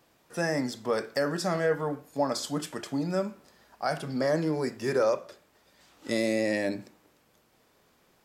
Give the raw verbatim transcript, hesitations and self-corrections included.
things, but every time I ever want to switch between them, I have to manually get up and